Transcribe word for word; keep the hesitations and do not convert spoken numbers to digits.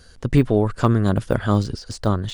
The people were coming out of their houses, astonished.